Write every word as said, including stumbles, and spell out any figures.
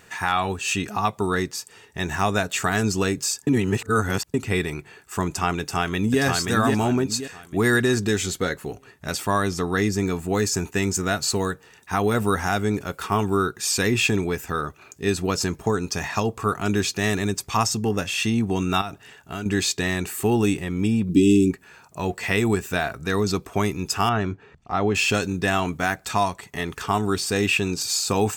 how she operates and how that translates into her communicating from time to time. And yes, there are moments where it is disrespectful as far as the raising of voice and things of that sort. However, having a conversation with her is what's important to help her understand. And it's possible that she will not understand fully, and me being okay with that. There was a point in time I was shutting down back talk and conversations so